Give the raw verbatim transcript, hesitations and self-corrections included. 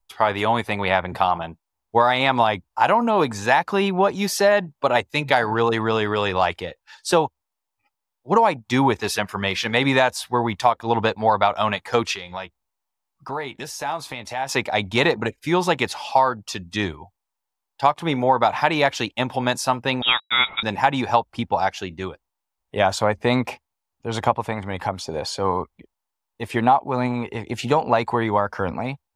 It's probably the only thing we have in common. Where I am like, I don't know exactly what you said, but I think I really, really, really like it. So what do I do with this information? Maybe that's where we talk a little bit more about Own It coaching. Like, great, this sounds fantastic. I get it, but it feels like it's hard to do. Talk to me more about how do you actually implement something, and then how do you help people actually do it? Yeah, so I think there's a couple things when it comes to this. So if you're not willing, if, if you don't like where you are currently,